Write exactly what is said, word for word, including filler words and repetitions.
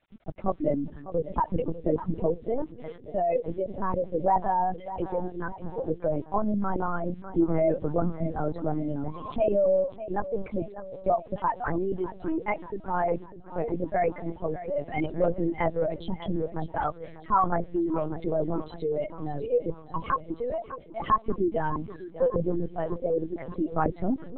a problem with the fact that it was so compulsive. So is it the fact of the weather? Is it the fact of what was going on in my life? You know, the one thing I was running in chaos, nothing could stop the fact that I needed to exercise. So it was very compulsive, and it wasn't ever a check-in with myself. How am I feeling? Do I want to do it? No, it was, I have to do it. It has to be done. It was almost like the day was a complete write-off.